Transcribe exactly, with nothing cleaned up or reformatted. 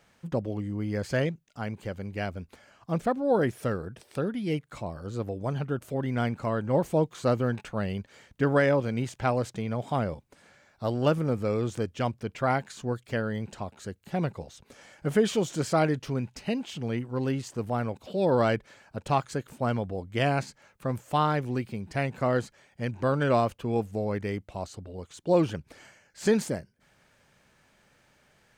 W E S A, I'm Kevin Gavin. On February third, thirty-eight cars of a one hundred forty-nine car Norfolk Southern train derailed in East Palestine, Ohio. Eleven of those that jumped the tracks were carrying toxic chemicals. Officials decided to intentionally release the vinyl chloride, a toxic flammable gas, from five leaking tank cars and burn it off to avoid a possible explosion. Since then,